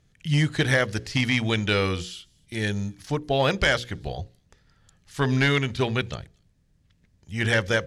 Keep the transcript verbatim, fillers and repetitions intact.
you could have the T V windows in football and basketball from noon until midnight. You'd have that